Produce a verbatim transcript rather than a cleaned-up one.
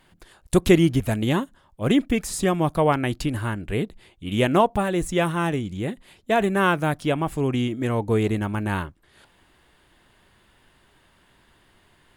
Tukirigithania, Olympics cia mwaka wa nineteen hundred iria No Palace yaharĩirie yarĩ na athaki a mabũrũri mĩrongo ĩrĩ na mana.